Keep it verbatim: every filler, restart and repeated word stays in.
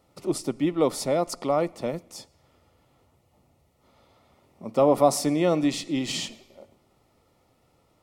aus der Bibel aufs Herz gelegt hat. Und das, was faszinierend ist, ist,